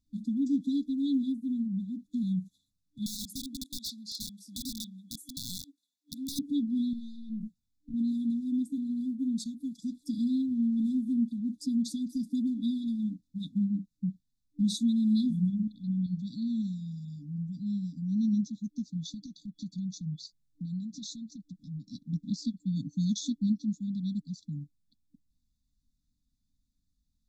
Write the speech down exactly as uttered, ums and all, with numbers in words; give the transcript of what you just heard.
ارتباطي فيها كمان يفضل الأمهات بسبب عشان الشمسيين يعني بس الواحد يعني مثلا يفضل مش عارفة تحط ايه ولازم تحطي مش عارفة السبب ايه يعني مش من الناس دي. أنا من رأيي من رأيي أمان إن انتي حتى في الشتا تحطي كريم شمس، لأن انتي الشمس بتبقى بتأثر في في وشك وانتي مش واخدة بالك أصلا.